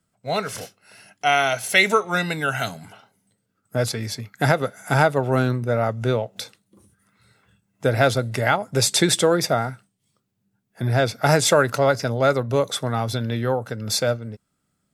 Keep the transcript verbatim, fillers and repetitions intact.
Wonderful. Uh, favorite room in your home? That's easy. I have a I have a room that I built that has a gallery that's two stories high, and it has. I had started collecting leather books when I was in New York in the seventies,